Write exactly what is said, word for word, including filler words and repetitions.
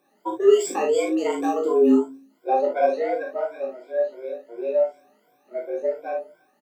Luis Javier Miranda Ortuño. Las operaciones de parte de las sociedades obreras representan